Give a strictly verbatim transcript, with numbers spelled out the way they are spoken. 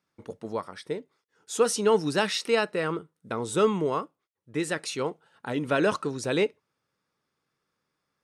pour pouvoir acheter, soit sinon vous achetez à terme, dans un mois, des actions à une valeur que vous allez